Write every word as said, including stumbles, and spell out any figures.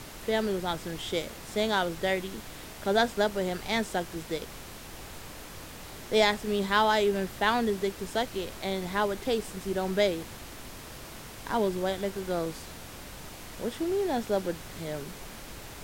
Family was on some shit, saying I was dirty, cause I slept with him and sucked his dick. They asked me how I even found his dick to suck it, and how it tastes since he don't bathe. I was wet like a ghost. What you mean I slept with him?